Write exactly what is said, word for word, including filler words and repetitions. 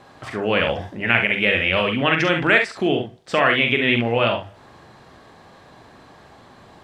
off your oil. You're not going to get any. Oh, you want to join BRICS? Cool. Sorry, you ain't getting any more oil.